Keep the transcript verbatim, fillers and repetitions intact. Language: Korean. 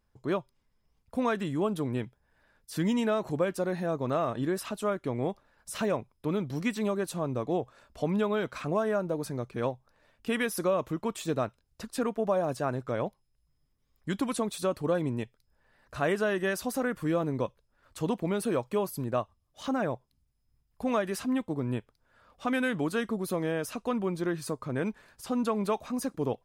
고요. 콩아이디 유원종님, 증인이나 고발자를 해하거나 이를 사주할 경우 사형 또는 무기징역에 처한다고 법령을 강화해야 한다고 생각해요. 케이비에스가 불꽃취재단 특채로 뽑아야 하지 않을까요? 유튜브 청취자 도라이미님, 가해자에게 서사를 부여하는 것 저도 보면서 역겨웠습니다. 화나요. 콩아이디 삼육구구님, 화면을 모자이크 구성해 사건 본질을 희석하는 선정적 황색 보도